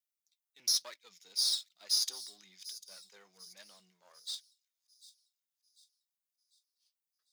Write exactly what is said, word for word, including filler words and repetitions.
In spite of this, I still believed that there were men on Mars.